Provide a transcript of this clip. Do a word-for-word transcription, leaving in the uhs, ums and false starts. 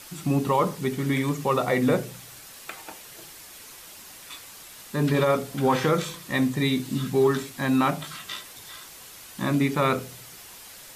smooth rod which will be used for the idler. Then there are washers, M three bolts and nuts, and these are